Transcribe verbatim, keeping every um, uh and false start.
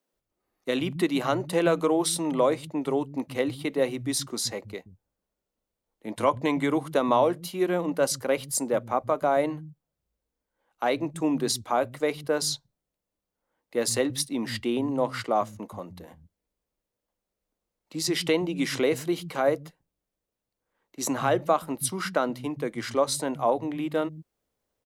Er liebte die handtellergroßen, leuchtend roten Kelche der Hibiskushecke, den trockenen Geruch der Maultiere und das Krächzen der Papageien, Eigentum des Parkwächters, der selbst im Stehen noch schlafen konnte. Diese ständige Schläfrigkeit, diesen halbwachen Zustand hinter geschlossenen Augenlidern,